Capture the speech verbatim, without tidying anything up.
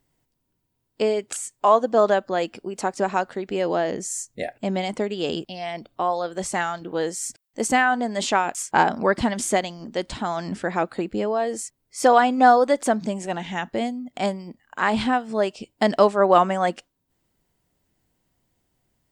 It's all the buildup, like we talked about how creepy it was yeah. in minute thirty-eight, and all of the sound was, the sound and the shots uh, were kind of setting the tone for how creepy it was. So I know that something's going to happen, and I have like an overwhelming, like,